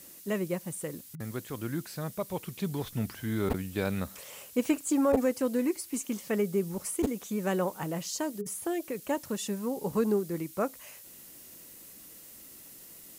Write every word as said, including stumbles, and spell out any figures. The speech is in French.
la Vega Facel. Une voiture de luxe, hein, pas pour toutes les bourses non plus, euh, Yann. Effectivement, une voiture de luxe puisqu'il fallait débourser l'équivalent à l'achat de cinq quatre chevaux Renault de l'époque.